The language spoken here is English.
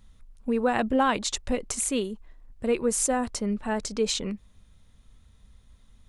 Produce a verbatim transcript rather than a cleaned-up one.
We were obliged to put to sea, but it was certain perdition.